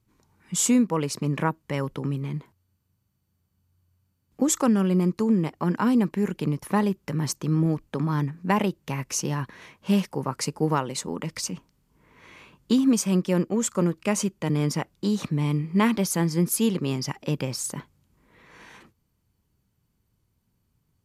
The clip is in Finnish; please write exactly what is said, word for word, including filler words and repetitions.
Symbolismin rappeutuminen. Uskonnollinen tunne on aina pyrkinyt välittömästi muuttumaan värikkääksi ja hehkuvaksi kuvallisuudeksi. Ihmishenki on uskonut käsittäneensä ihmeen nähdessään sen silmiensä edessä.